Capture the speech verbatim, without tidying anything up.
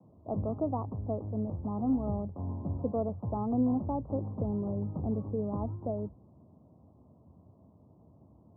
a book of Acts church in this modern world, to build a strong and unified church family, and to see lives saved